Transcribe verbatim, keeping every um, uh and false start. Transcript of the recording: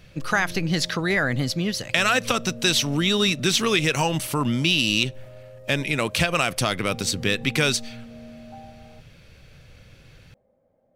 crafting his career and his music. And I thought that this really, this really hit home for me. And, you know, Kevin and I have talked about this a bit because